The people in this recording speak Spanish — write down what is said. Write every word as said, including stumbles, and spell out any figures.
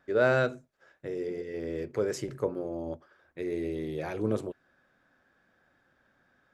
ciudad, eh, puedes ir como, eh, a algunos mu